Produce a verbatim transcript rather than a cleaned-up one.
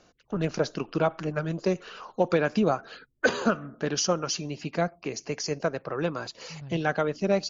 una infraestructura plenamente operativa, pero eso no significa que esté exenta de problemas. Vale. En la cabecera